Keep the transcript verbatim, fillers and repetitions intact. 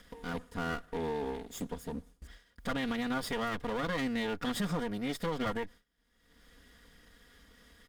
a esta eh, situación. También mañana se va a aprobar en el Consejo de Ministros la de